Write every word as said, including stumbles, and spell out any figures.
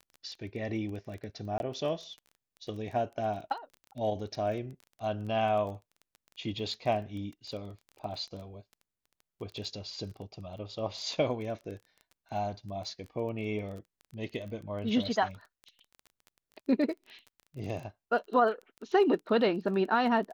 spaghetti with like a tomato sauce. So they had that Oh, all the time, and now she just can't eat sort of pasta with with just a simple tomato sauce. So we have to add mascarpone or make it a bit more you should do interesting. that. Yeah. But well, same with puddings. I mean, I had